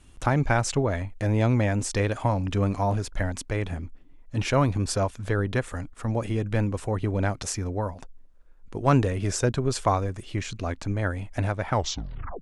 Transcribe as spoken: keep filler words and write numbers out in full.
Time passed away, and the young man stayed at home doing all his parents bade him, and showing himself very different from what he had been before he went out to see the world. But one day he said to his father that he should like to marry and have a house.